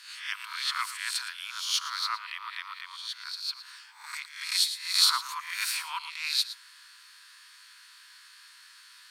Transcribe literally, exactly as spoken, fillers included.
Jamen, når I skal have flere taliner, så skal vi sammen dem og dem og dem, og så skal jeg altså... Okay, hvilket samfund, hvilket fjorten dages...